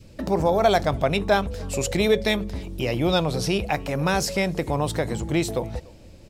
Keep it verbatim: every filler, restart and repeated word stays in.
Por favor, a la campanita, suscríbete y ayúdanos así a que más gente conozca a Jesucristo.